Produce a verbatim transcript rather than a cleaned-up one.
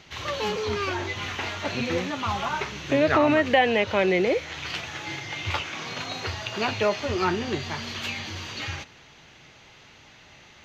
ඒක කොහොමද දන්නේ කන්නේ නේ? යා ටොප් එක ගන්න නිසා.